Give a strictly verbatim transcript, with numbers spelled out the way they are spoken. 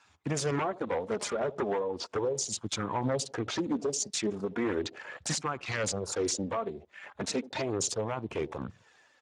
It is remarkable that throughout the world, the races which are almost completely destitute of a beard dislike hairs on the face and body, and take pains to eradicate them.